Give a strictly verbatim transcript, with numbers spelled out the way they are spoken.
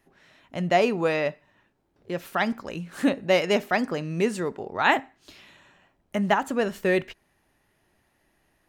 And they were, yeah, frankly, they're, they're frankly miserable, right? And that's where the third